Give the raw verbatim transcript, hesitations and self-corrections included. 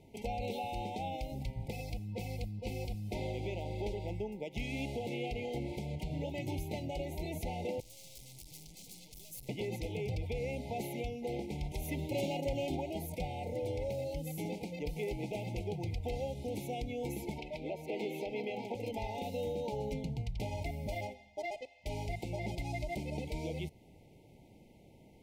Me verán forjando un gallito a diario, no me gusta andar estresado. Las calles de ley me ven paseando, siempre la rolo en buenos carros. Y aunque de edad tengo muy pocos años, las calles a mí me han formado. Y aquí